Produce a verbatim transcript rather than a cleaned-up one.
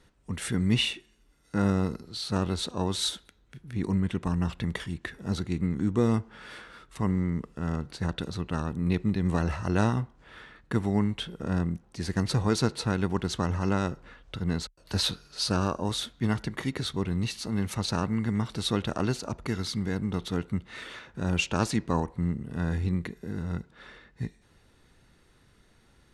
Und für mich äh, sah das aus wie unmittelbar nach dem Krieg. Also gegenüber von, äh, sie hatte also da neben dem Walhalla gewohnt, äh, diese ganze Häuserzeile, wo das Walhalla drin ist, das sah aus wie nach dem Krieg. Es wurde nichts an den Fassaden gemacht, es sollte alles abgerissen werden, dort sollten äh, Stasi-Bauten äh, hin, äh,